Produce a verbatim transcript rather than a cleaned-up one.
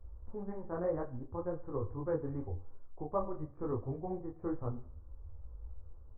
총생산의 약 이 퍼센트로 두 배 늘리고 국방부 지출을 공공지출 전